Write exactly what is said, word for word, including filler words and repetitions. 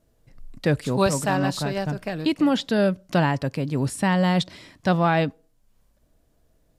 tök jó hol programokat. Hol szállásoljátok előtte? Itt most uh, találtak egy jó szállást. Tavaly